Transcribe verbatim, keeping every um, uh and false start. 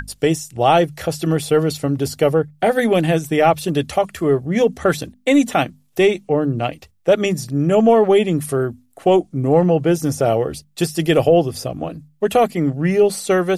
Space live customer service from Discover. Everyone has the option to talk to a real person anytime, day or night. That means no more waiting for, quote, normal business hours just to get a hold of someone. We're talking real service